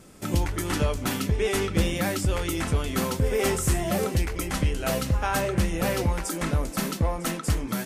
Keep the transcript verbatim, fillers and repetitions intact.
Hope you love me, baby. I saw it on your face. You make me feel like I, I want you now to come into my